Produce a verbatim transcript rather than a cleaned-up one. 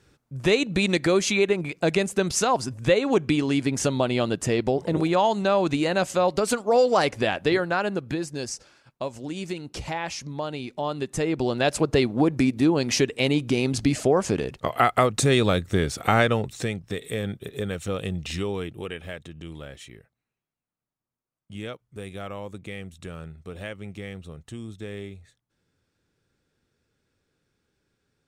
they'd be negotiating against themselves. They would be leaving some money on the table, and we all know the N F L doesn't roll like that. They are not in the business of leaving cash money on the table, and that's what they would be doing should any games be forfeited. I'll tell you like this. I don't think the N F L enjoyed what it had to do last year. Yep, they got all the games done, but having games on Tuesdays,